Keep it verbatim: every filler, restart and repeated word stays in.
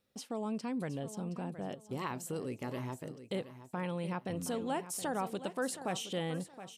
for a long time, Brenda. So I'm glad that yeah, absolutely, got to happen. It finally happened. So let's start off with the first question.